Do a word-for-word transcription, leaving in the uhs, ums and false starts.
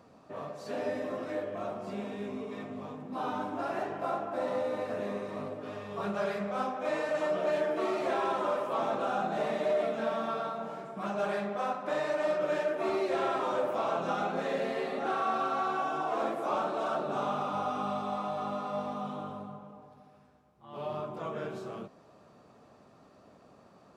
Mandare il papere, mandare il papere per via o fa la lena, mandare il papere per via o fa la lena, o fa la la. Attraversa